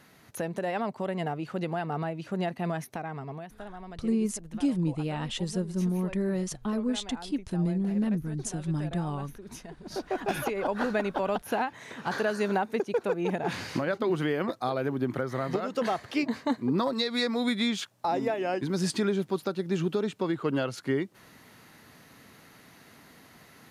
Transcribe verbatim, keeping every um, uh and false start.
Chcem teda, ja mám korene na východe, moja mama je východniarka, moja stará mama. Moja stará mama má Please give me the ashes of the mortar as I wish to keep them in remembrance of my dog. Asi jej obľúbený porodca a teraz je v napätí, kto vyhrá. No ja to už viem, ale nebudem prezrádzať. Budú to babky? No neviem, uvidíš. Aj, aj, aj. My sme zistili, že v podstate, když hutoríš po východňarsky,